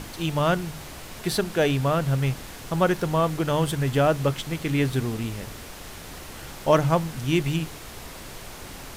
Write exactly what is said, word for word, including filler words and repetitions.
ईमान किस्म का ईमान हमें हमारे तमाम गुनाहों से निजात बख्शने के लिए ज़रूरी है। और हम ये भी